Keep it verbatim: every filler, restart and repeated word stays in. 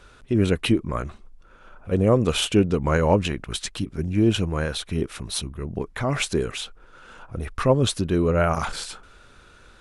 He was a cute man, and he understood that my object was to keep the news of my escape from Sir Gilbert Carstairs, and he promised to do what I asked.